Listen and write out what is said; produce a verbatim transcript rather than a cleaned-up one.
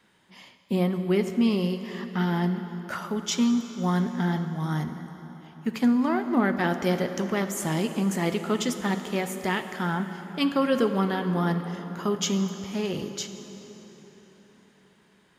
in with me on Coaching One-on-One. You can learn more about that at the website, anxiety coaches podcast dot com, and go to the one-on-one coaching page.